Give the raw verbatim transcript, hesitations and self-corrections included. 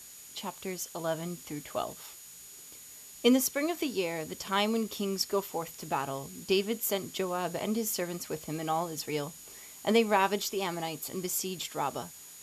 chapters eleven through twelve. In the spring of the year, the time when kings go forth to battle, David sent Joab and his servants with him and all Israel, and they ravaged the Ammonites and besieged Rabbah.